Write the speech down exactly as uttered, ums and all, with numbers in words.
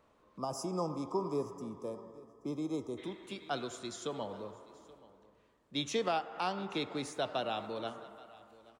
Ma se non vi convertite, perirete tutti allo stesso modo. Diceva anche questa parabola: